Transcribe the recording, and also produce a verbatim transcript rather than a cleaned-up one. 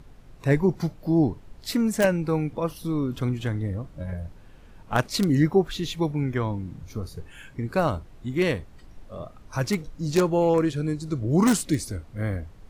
대구 북구 침산동 버스 정류장이에요. 예. 아침 일곱 시 십오 분경 주었어요. 그러니까 이게 어, 아직 잊어버리셨는지도 모를 수도 있어요. 예.